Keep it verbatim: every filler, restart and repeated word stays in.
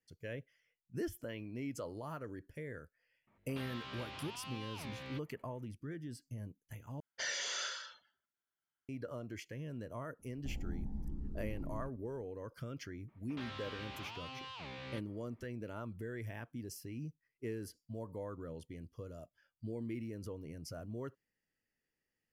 Okay. This thing needs a lot of repair. And what gets me is you look at all these bridges and they all need to understand that our industry and our world, our country, we need better infrastructure. And one thing that I'm very happy to see is more guardrails being put up, more medians on the inside, more